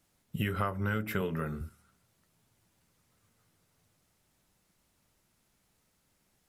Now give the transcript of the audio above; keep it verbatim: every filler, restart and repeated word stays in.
You have no children.